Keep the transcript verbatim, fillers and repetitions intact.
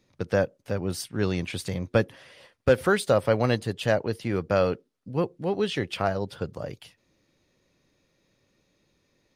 but that that was really interesting. But but first off, I wanted to chat with you about what what was your childhood like?